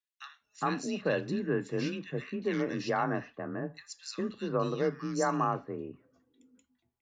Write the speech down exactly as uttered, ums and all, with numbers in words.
Am Ufer siedelten verschiedene Indianerstämme, insbesondere die Yamasee.